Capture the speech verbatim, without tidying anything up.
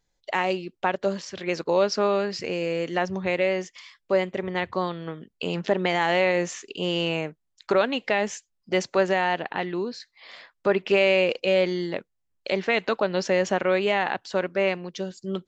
hay partos riesgosos, eh, las mujeres pueden terminar con enfermedades eh, crónicas después de dar a luz, porque el, el feto cuando se desarrolla absorbe muchos